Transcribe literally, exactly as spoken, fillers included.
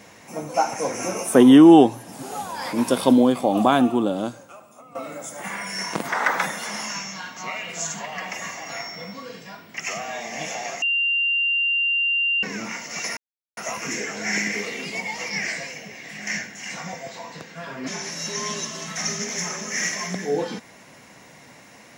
ฟิวมึงจะขโมยของบ้านกูเหรอโอ้